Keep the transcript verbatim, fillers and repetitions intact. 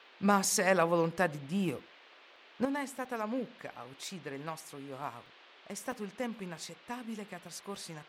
Ma se è la volontà di Dio, non è stata la mucca a uccidere il nostro Joao, è stato il tempo inaccettabile che ha trascorso in attesa.